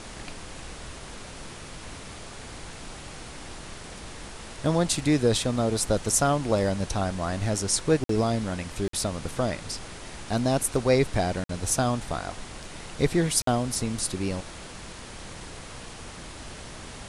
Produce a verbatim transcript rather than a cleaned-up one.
And once you do this, you'll notice that the sound layer on the timeline has a squiggly line running through some of the frames, and that's the wave pattern of the sound file. If your sound seems to be